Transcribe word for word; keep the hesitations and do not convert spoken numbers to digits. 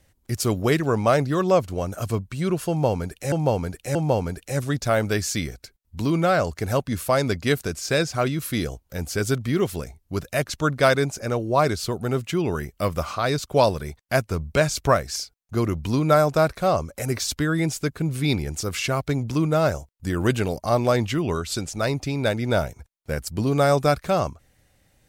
It's a way to remind your loved one of a beautiful moment and moment and moment every time they see it. Blue Nile can help you find the gift that says how you feel and says it beautifully, with expert guidance and a wide assortment of jewelry of the highest quality at the best price. Go to Blue Nile dot com and experience the convenience of shopping Blue Nile, the original online jeweler since nineteen ninety-nine. That's Blue Nile dot com.